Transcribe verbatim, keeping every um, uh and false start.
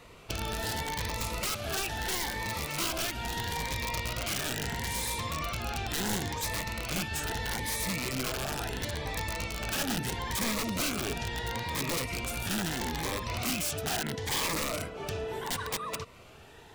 Let it fuel your beast and power!